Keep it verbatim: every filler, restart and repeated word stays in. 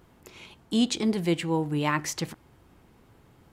Each individual reacts differently.